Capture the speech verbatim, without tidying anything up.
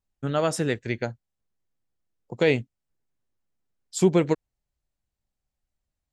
Una base eléctrica. Ok. Súper.